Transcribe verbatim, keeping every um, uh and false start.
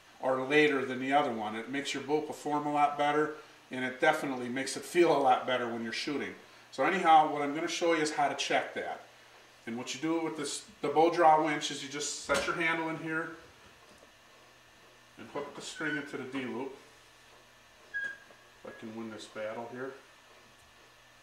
or later than the other one. It makes your bow perform a lot better, and it definitely makes it feel a lot better when you're shooting. So anyhow, what I'm going to show you is how to check that. And what you do with this, the bow draw winch, is you just set your handle in here and hook the string into the D-loop. If I can win this battle here.